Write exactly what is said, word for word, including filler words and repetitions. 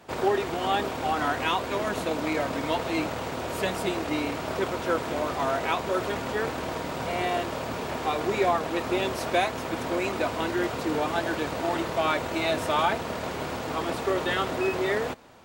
forty-one on our outdoor, so we are remotely sensing the temperature for our outdoor temperature, and uh, we are within specs between the one hundred to one hundred forty-five P S I. I'm going to scroll down through here.